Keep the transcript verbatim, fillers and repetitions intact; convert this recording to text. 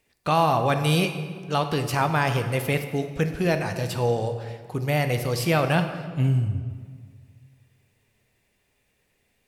ก็วันนี้เราตื่นเช้ามาเห็นใน Facebook เพื่อนๆอาจจะโชว์คุณแม่ในโซเชียลนะอืม